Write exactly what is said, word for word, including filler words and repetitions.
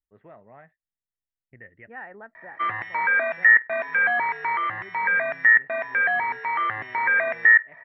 as well, right? He did, yep. Yeah, I left that.